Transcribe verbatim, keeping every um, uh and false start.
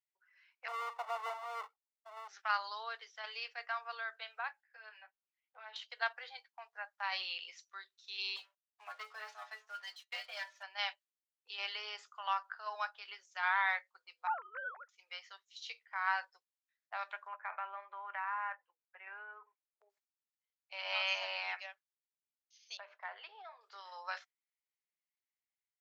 Eu tava vendo os valores ali, vai dar um valor bem bacana. Eu acho que dá pra gente contratar eles, porque uma decoração faz toda a diferença, né? E eles colocam aqueles arcos de balão, assim, bem sofisticado. Dava pra colocar balão dourado, branco. É... Nossa, amiga. Sim. Vai ficar lindo. Vai...